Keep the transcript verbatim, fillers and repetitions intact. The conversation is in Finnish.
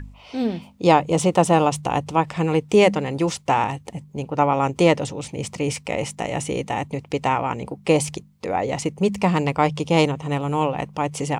Mm. Ja, ja sitä sellaista, että vaikka hän oli tietoinen just tämä, että, että niin kuin tavallaan tietoisuus niistä riskeistä ja siitä, että nyt pitää vaan niin kuin keskittyä. Ja sitten mitkähän ne kaikki keinot hänellä on olleet, paitsi se